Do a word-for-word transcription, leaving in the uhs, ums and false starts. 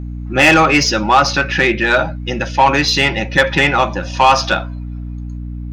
Melo is a master trader in the foundation and captain of the Fasta.